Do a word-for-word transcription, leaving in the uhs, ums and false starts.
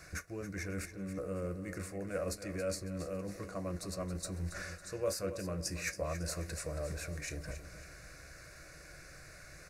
Spurenbeschriften, äh, Mikrofone aus diversen äh, Rumpelkammern zusammensuchen. Sowas sollte man sich sparen, das sollte vorher alles schon geschehen sein.